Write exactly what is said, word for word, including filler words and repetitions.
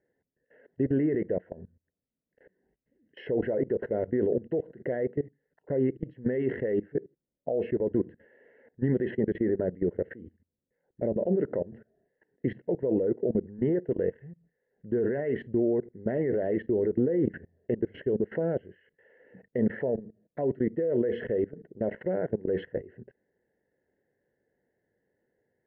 Dit leer ik daarvan. Zo zou ik dat graag willen, om toch te kijken, kan je iets meegeven als je wat doet. Niemand is geïnteresseerd in mijn biografie. Maar aan de andere kant is het ook wel leuk om het neer te leggen, de reis door, mijn reis door het leven en de verschillende fases. En van autoritair lesgevend naar vragend lesgevend.